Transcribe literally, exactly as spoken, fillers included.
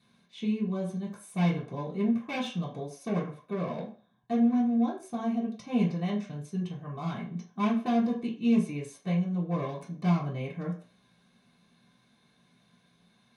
She was an excitable, impressionable sort of girl, and when once I had obtained an entrance into her mind, I found it the easiest thing in the world to dominate her.